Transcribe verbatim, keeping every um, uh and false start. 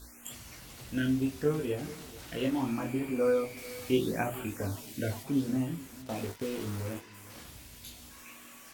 Nam Victoria e nam maduong' loyo ei Afrika, dok piny ne paro peyo e